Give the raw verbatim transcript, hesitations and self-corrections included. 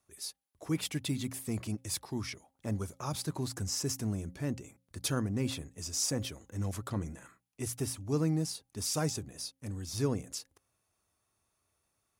Quick strategic thinking is crucial, and with obstacles consistently impending, determination is essential in overcoming them. It's this willingness, decisiveness, and resilience